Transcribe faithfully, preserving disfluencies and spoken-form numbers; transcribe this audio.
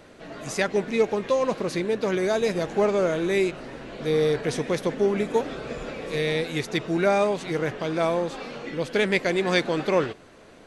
Y se ha cumplido con todos los procedimientos legales de acuerdo a la ley de presupuesto público eh, y estipulados y respaldados los tres mecanismos de control.